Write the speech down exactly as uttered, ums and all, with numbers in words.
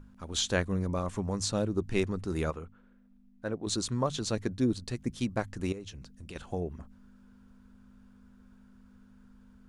I was staggering about from one side of the pavement to the other, and it was as much as I could do to take the key back to the agent and get home.